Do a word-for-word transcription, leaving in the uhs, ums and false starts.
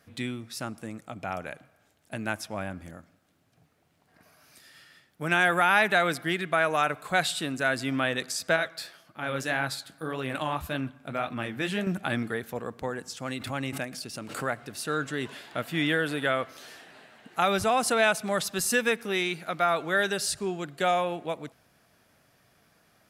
do something about it. And that's why I'm here. When I arrived, I was greeted by a lot of questions, as you might expect. I was asked early and often about my vision. I'm grateful to report it's twenty twenty, thanks to some corrective surgery a few years ago. I was also asked more specifically about where this school would go, what would